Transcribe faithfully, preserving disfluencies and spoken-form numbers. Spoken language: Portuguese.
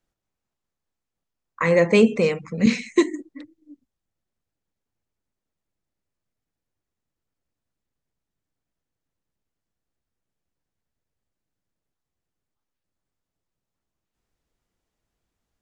Ainda tem tempo, né?